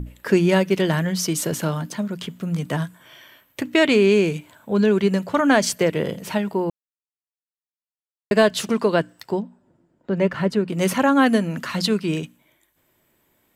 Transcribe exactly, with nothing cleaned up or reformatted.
그 이야기를 나눌 수 있어서 참으로 기쁩니다. 특별히 오늘 우리는 코로나 시대를 살고 내가 죽을 것 같고 또 내 가족이, 내 사랑하는 가족이